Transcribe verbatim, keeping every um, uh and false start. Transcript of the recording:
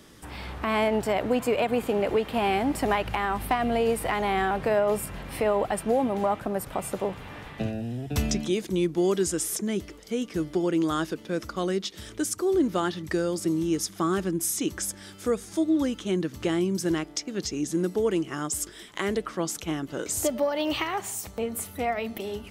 And uh, we do everything that we can to make our families and our girls feel as warm and welcome as possible. To give new boarders a sneak peek of boarding life at Perth College, the school invited girls in years five and six for a full weekend of games and activities in the boarding house and across campus. The boarding house is very big.